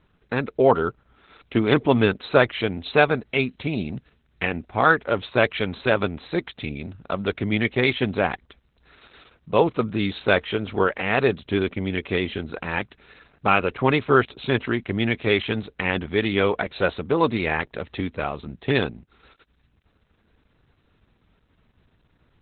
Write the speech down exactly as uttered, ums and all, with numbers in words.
and order to implement Section seven eighteen and part of Section seven sixteen of the Communications Act. Both of these sections were added to the Communications Act by the twenty-first Century Communications and Video Accessibility Act of two thousand ten.